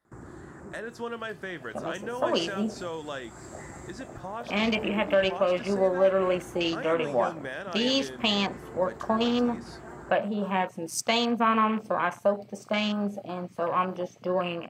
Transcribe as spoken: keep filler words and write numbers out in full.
And it's one of my favorites. I know so I sound so like, is it posh? And if you have dirty clothes, you will literally see dirty water. These pants were clean, but he had some stains on them, so I soaked the stains, and so I'm just doing